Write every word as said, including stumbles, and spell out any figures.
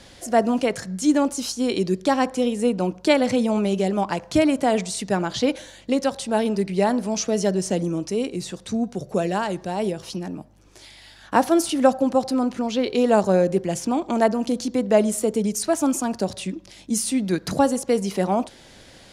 va donc être d'identifier et de caractériser dans quel rayon, mais également à quel étage du supermarché, les tortues marines de Guyane vont choisir de s'alimenter, et surtout pourquoi là et pas ailleurs finalement. Afin de suivre leur comportement de plongée et leur euh, déplacement, on a donc équipé de balises satellites soixante-cinq tortues, issues de trois espèces différentes.